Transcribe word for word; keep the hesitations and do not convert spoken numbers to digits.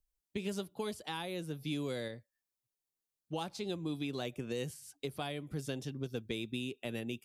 Because, of course, I, as a viewer, watching a movie like this, if I am presented with a baby and any